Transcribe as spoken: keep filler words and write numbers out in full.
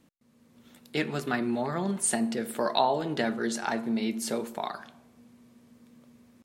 It was my moral incentive for all endeavors I've made so far.